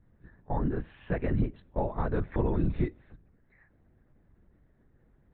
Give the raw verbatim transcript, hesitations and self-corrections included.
on the second hit or other following hits.